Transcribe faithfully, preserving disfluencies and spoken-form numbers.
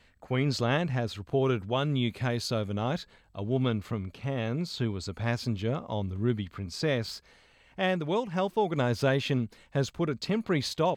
Queensland has reported one new case overnight, a woman from Cairns who was a passenger on the Ruby Princess. And the World Health Organization has put a temporary stop